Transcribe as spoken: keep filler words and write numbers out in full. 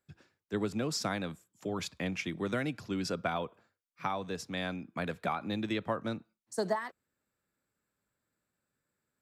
there was no sign of forced entry. Were there any clues about how this man might have gotten into the apartment? So that